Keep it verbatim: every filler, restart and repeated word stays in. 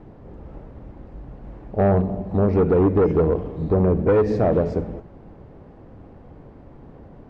On može da ide do, do nebesa, da se